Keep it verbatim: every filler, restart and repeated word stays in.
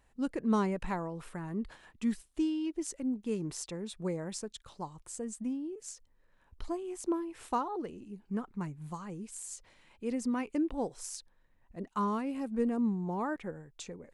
Look at my apparel, friend. Do thieves and gamesters wear such cloths as these? Play is my folly, not my vice. It is my impulse, and I have been a martyr to it.